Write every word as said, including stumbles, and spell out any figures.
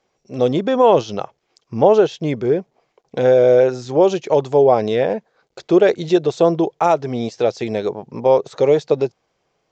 No niby można. Możesz niby e, złożyć odwołanie, które idzie do sądu administracyjnego, bo skoro jest to